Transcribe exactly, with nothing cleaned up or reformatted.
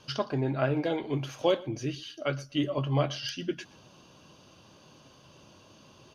Stock in den Eingang und freuten sich, als die automatische Schiebetür